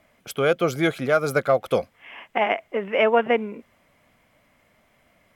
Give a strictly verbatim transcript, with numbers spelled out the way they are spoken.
στο έτος δύο χιλιάδες δεκαοκτώ. Ε, εγώ δεν...